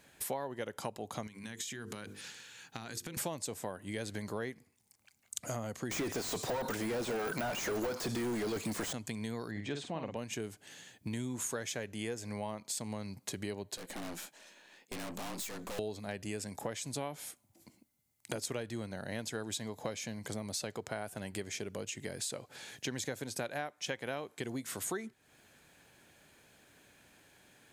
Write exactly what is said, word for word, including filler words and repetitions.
far. We got a couple coming next year, but uh, it's been fun so far. You guys have been great. Uh, I appreciate the support, but if you guys are not sure what to do, you're looking for something new, or you just want a bunch of new, fresh ideas and want someone to be able to kind of, you know, bounce your goals and ideas and questions off, that's what I do in there. I answer every single question because I'm a psychopath and I give a shit about you guys. So jeremy scott fitness dot app, check it out. Get a week for free.